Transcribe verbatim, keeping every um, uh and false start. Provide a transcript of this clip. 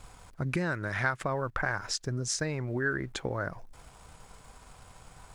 Again a half hour passed in the same weary toil.